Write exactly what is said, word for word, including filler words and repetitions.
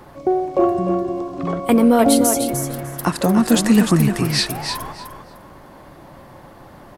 An emergency. Αυτόματος τηλεφωνητής.